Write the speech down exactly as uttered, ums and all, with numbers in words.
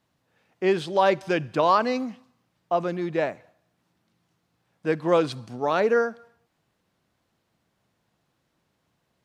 is like the dawning of a new day that grows brighter